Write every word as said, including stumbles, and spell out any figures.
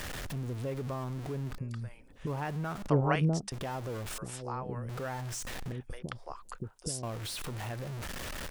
and the vagabond Gwynplaine, who had not the right not to gather a flower in grass, may pluck the stars from heaven.